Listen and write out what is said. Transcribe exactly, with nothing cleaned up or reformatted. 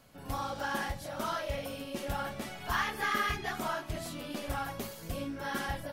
ما بچه های ایران فرزند خاک شیران این مرز